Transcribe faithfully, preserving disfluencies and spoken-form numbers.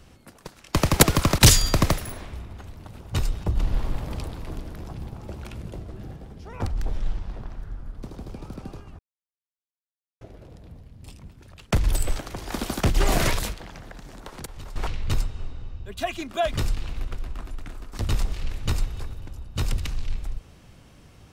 They're taking bait!